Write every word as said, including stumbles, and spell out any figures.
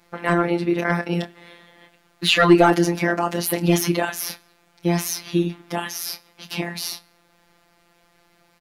I don't need to be doing either. Surely God doesn't care about this thing. Yes, he does. Yes, he does. He cares.